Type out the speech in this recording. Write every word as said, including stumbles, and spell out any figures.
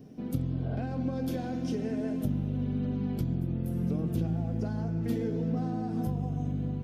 How much I care. Sometimes I feel my